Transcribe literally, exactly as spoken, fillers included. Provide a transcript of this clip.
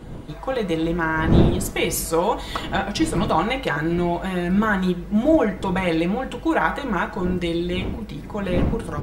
piccole delle mani. Spesso eh, ci sono donne che hanno eh, mani molto belle, molto curate, ma con delle cuticole purtroppo